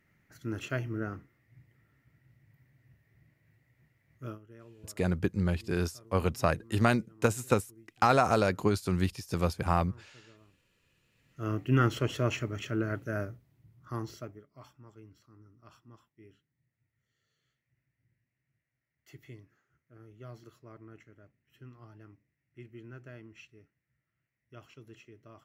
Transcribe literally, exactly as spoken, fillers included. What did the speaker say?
gerne bitten möchte, ist eure Zeit. Ich meine, das ist das aller, allergrößte und wichtigste, was wir haben.